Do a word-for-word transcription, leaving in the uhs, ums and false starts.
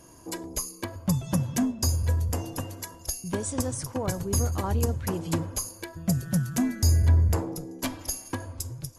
This is a Score Weaver audio preview.